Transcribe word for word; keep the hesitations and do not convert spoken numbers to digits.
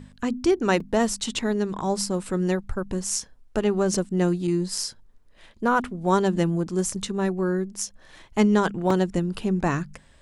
I did my best to turn them also from their purpose, but it was of no use. Not one of them would listen to my words, and not one of them came back.